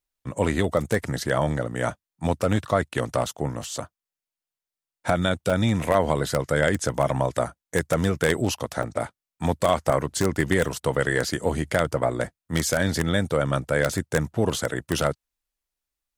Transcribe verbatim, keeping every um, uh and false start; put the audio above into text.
Oli hiukan teknisiä ongelmia, mutta nyt kaikki on taas kunnossa. Hän näyttää niin rauhalliselta ja itsevarmalta, että miltei uskot häntä, mutta ahtaudut silti vierustoveriesi ohi käytävälle, missä ensin lentoemäntä ja sitten purseri pysäyttävät.